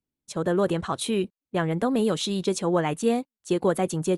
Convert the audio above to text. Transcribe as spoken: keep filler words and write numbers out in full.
球的落点跑去，两人都没有示意这球我来接，结果在警戒